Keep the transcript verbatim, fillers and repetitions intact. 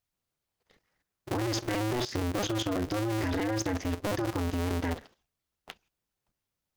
Un sprinter se impuso sobre todo en carreras del circuito continental.